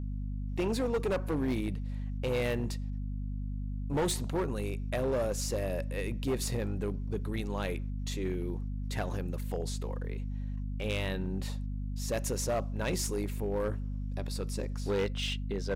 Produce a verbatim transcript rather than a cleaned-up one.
things are looking up for Reed, and most importantly, Ella sa- gives him the, the green light to tell him the full story, and sets us up nicely for episode six. Which is a